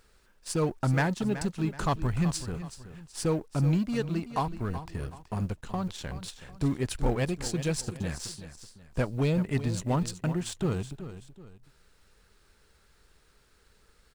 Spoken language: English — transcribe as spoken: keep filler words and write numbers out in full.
So imaginatively comprehensive, so immediately operative on the conscience through its poetic suggestiveness, that when it is once understood,